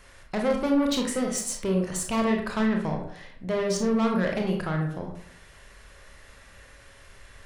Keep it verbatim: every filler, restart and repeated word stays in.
Everything which exists being a scattered carnival, there is no longer any carnival.